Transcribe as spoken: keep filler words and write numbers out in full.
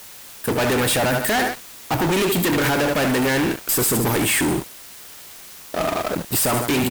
kepada masyarakat apabila kita berhadapan dengan sesebuah isu. Uh, di samping